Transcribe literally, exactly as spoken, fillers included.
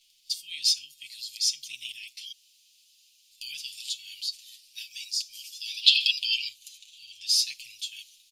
It's for yourself because we simply need a con both of the terms. That means multiplying the top and bottom of the second term.